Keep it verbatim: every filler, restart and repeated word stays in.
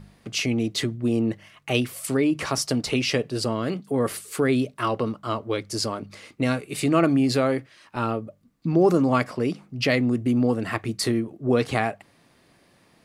opportunity to win a free custom t-shirt design or a free album artwork design. Now, if you're not a muso, uh, more than likely, Jaden would be more than happy to work out